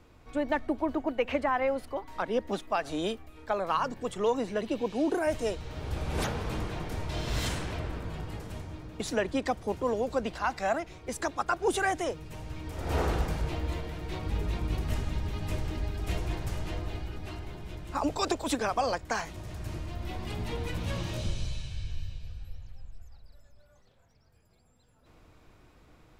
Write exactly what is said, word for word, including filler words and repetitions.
जो इतना टुकुर टुकुर देखे जा रहे हैं उसको? अरे पुष्पा जी, कल रात कुछ लोग इस लड़की को ढूंढ रहे थे। इस लड़की का फोटो लोगों को दिखाकर इसका पता पूछ रहे थे। हमको तो कुछ गड़बड़ लगता है।